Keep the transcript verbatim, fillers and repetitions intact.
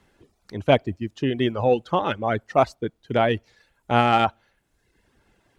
In fact, if you've tuned in the whole time, I trust that today uh,